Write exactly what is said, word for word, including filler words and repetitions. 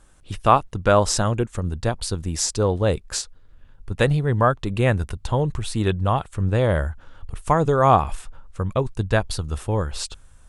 He thought the bell sounded from the depths of these still lakes, but then he remarked again that the tone proceeded not from there, but farther off, from out the depths of the forest.